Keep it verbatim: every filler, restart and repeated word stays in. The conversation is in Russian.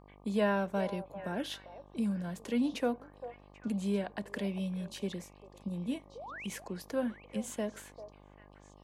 Я Варя Кубаш, и у нас тройничок, где откровение через книги, искусство и секс.